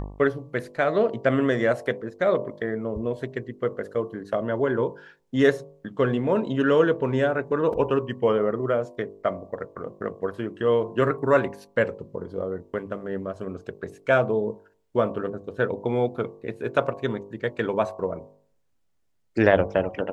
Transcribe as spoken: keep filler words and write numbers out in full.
por eso pescado, y también me dirás qué pescado, porque no, no sé qué tipo de pescado utilizaba mi abuelo, y es con limón, y yo luego le ponía, recuerdo, otro tipo de verduras que tampoco recuerdo, pero por eso yo quiero, yo recurro al experto, por eso, a ver, cuéntame más o menos qué pescado, cuánto lo vas a hacer, o cómo, que, es esta parte que me explica que lo vas probando. Claro, claro, claro.